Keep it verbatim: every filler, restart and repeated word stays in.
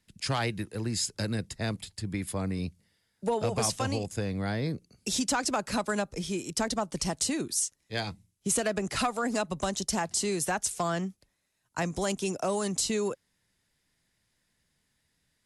tried at least an attempt to be funny well, what about was funny, the whole thing, right? He talked about covering up. He, he talked about the tattoos. Yeah. He said, I've been covering up a bunch of tattoos. That's fun. I'm blanking oh and two.